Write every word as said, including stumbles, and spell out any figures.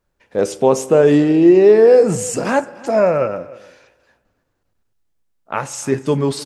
Resposta exata! Acertou meu